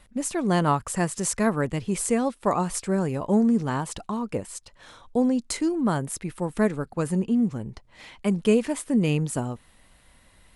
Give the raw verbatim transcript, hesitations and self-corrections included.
Mister Lennox has discovered that he sailed for Australia only last August, only two months before Frederick was in England, and gave us the names of